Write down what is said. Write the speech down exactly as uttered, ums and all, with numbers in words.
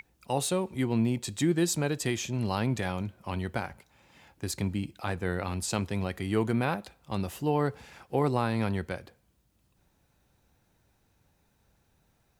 Also, you will need to do this meditation lying down on your back. This can be either on something like a yoga mat, on the floor, or lying on your bed.